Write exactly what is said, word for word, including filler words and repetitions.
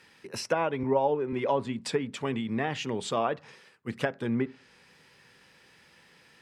a starting role in the Aussie T twenty national side with captain Mitch